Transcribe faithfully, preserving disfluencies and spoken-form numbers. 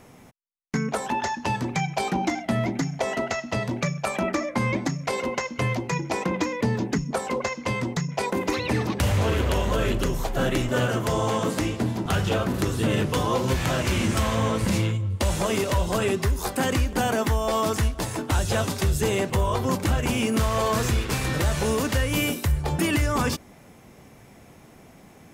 دختری دروازی عجب تو زیبا و پرینازی آهای آهای دختری دروازی عجب تو زیبا و پرینازی ربوده ای دلی